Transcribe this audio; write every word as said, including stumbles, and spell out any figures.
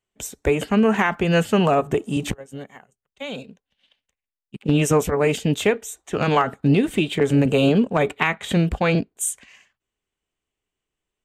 based on the happiness and love that each resident has obtained. You can use those relationships to unlock new features in the game, like action points,